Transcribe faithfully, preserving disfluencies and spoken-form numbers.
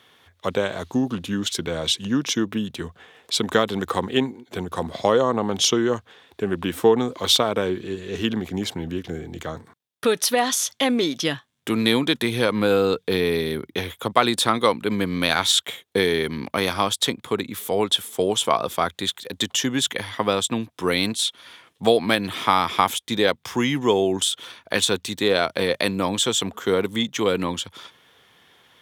Og der er Google Juice til deres YouTube-video, som gør, at den vil komme ind, den vil komme højere, når man søger, den vil blive fundet, og så er der øh, hele mekanismen i virkeligheden i gang. På tværs af medier. Du nævnte det her med, øh, jeg kom bare lige i tanke om det med Mærsk, øh, og jeg har også tænkt på det i forhold til forsvaret faktisk, at det typisk har været sådan nogle brands, hvor man har haft de der pre-rolls, altså de der øh, annoncer, som kørte, videoannoncer.